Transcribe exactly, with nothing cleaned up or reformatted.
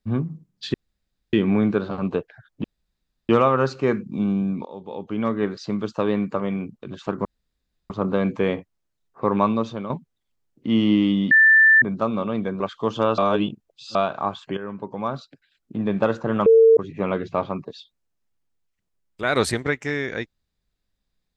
Ujú. Sí, sí, muy interesante. Yo la verdad es que mm, op- opino que siempre está bien también el estar constantemente formándose, ¿no? Y intentando, ¿no? Intentar las cosas, y a- aspirar un poco más, intentar estar en una posición en la que estabas antes. Claro, siempre hay que, hay